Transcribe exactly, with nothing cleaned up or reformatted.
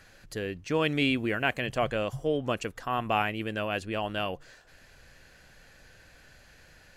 to join me. We are not going to talk a whole bunch of Combine, even though, as we all know,